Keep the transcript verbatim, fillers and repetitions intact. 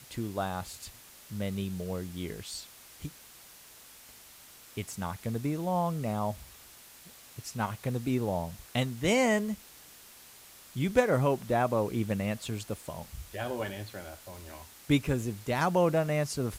to last many more years. It's not going to be long now. It's not going to be long. And then you better hope Dabo even answers the phone. Dabo ain't answering that phone, y'all. Because if Dabo doesn't answer the